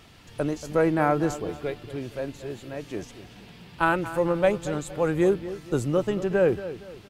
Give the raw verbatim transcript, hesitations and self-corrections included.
And it's very narrow this way, great between fences and edges. And from a maintenance point of view, there's nothing to do.